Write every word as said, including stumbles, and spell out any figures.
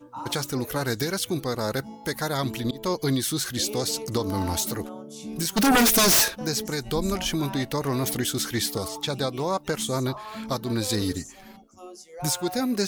această lucrare de răscumpărare pe care a împlinit-o în Iisus Hristos, Domnul nostru. Discutăm astăzi despre Domnul și Mântuitorul nostru Iisus Hristos, cea de-a doua persoană a Dumnezeirii. Discutăm